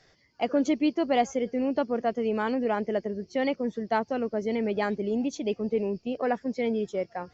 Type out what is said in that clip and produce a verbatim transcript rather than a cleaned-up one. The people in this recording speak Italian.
È concepito per essere tenuto a portata di mano durante la traduzione e consultato all'occasione mediante l'indice dei contenuti o la funzione di ricerca.